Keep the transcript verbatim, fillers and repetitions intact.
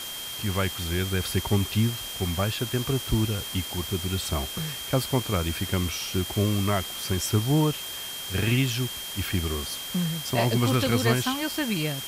que o vai cozer deve ser contido com baixa temperatura e curta duração. Caso contrário, ficamos com um naco sem sabor, rijo e fibroso. Uhum. São algumas das razões. A curta duração eu sabia.